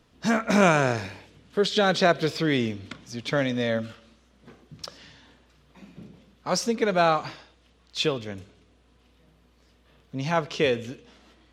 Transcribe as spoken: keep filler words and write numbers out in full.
First John chapter three, as you're turning there. I was thinking about children. When you have kids,